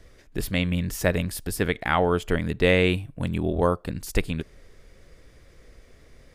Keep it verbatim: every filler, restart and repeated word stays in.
This may mean setting specific hours during the day when you will work and sticking to